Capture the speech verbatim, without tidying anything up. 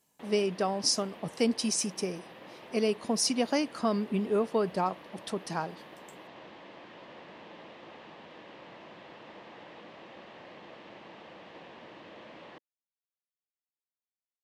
dans son authenticité. Elle est considérée comme une œuvre d'art totale.